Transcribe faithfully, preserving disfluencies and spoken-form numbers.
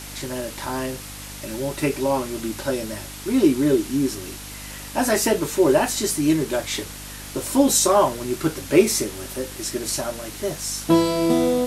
at a time, and it won't take long. You'll be playing that really, really easily. As I said before, that's just the introduction. The full song, when you put the bass in with it, is going to sound like this.